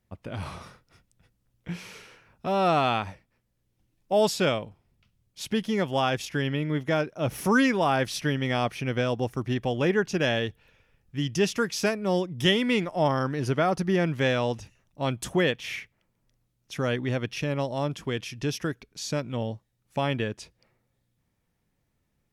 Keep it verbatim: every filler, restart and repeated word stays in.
What the Ah. Uh, also, speaking of live streaming, we've got a free live streaming option available for people later today. The District Sentinel gaming arm is about to be unveiled on Twitch. That's right. We have a channel on Twitch, District Sentinel. Find it.